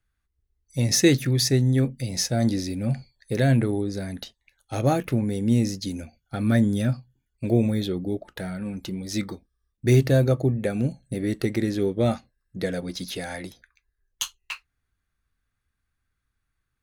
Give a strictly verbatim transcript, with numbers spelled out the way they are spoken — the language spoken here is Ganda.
Ensi ekyuse nnyo ensangi zino era ndowooza nti abaatuuma emyezi gino amannya ng'omwezi ogwokutaano nti muzigo beetaaga kuddamu ne beetegereza oba ddala bwe kikyali.